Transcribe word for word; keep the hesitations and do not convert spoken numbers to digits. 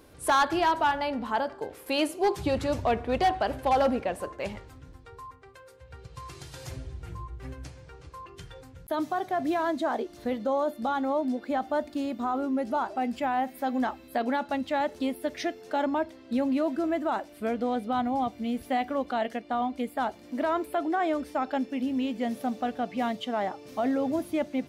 साथ ही आप are nine Bharat को फेसबुक, यूट्यूब और ट्विटर पर फॉलो भी कर सकते हैं। संपर्क अभियान जारी। फिरदौस बानो मुखिया पद के भावी उम्मीदवार पंचायत सगुना। सगुना पंचायत के शिक्षित, कर्मठ एवं योग्य उम्मीदवार फिरदौस बानो अपने सैकड़ों कार्यकर्ताओं के साथ ग्राम सगुना एवं साकन पीढ़ी में जनसंपर्क अभियान चलाया और लोगों से अपने